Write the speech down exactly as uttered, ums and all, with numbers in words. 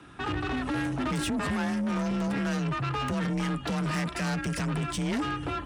វិទ្យុខ្មែរនាំមកនៅព័ត៌មានទាន់ហេតុការណ៍ពីកម្ពុជា